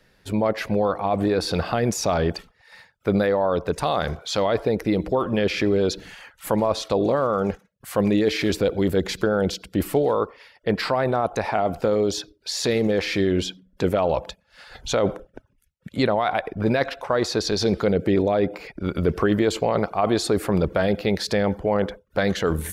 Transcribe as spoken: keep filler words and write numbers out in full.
much more obvious in hindsight than they are at the time. So I think the important issue is from us to learn from the issues that we've experienced before and try not to have those same issues developed. So, you know, I, the next crisis isn't going to be like the, the previous one. Obviously, from the banking standpoint, banks are